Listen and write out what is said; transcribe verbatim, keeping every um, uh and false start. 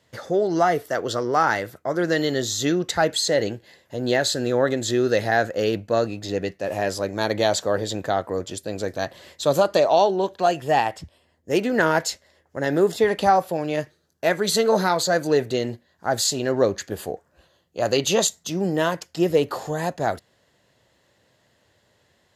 whole life that was alive, other than in a zoo-type setting. And yes, in the Oregon Zoo, they have a bug exhibit that has, like, Madagascar, hissing cockroaches, things like that. So I thought they all looked like that. They do not. When I moved here to California, every single house I've lived in, I've seen a roach before. Yeah, they just do not give a crap out.